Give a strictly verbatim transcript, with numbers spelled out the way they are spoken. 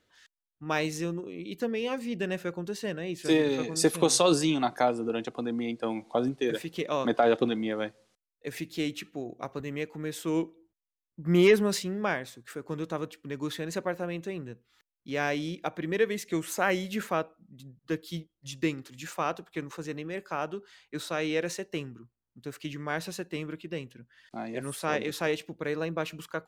Mas eu não... E também a vida, né? Foi acontecendo, é isso? Você, acontecendo. Você ficou sozinho na casa durante a pandemia, então, quase inteira. Eu fiquei, ó, metade da pandemia, vai. Eu fiquei, tipo, a pandemia começou mesmo assim em março, que foi quando eu tava, tipo, negociando esse apartamento ainda. E aí, a primeira vez que eu saí de fato, de, daqui de dentro, de fato, porque eu não fazia nem mercado, eu saí era setembro. Então eu fiquei de março a setembro aqui dentro. Ah, eu, não sa... eu saía, tipo, pra ir lá embaixo buscar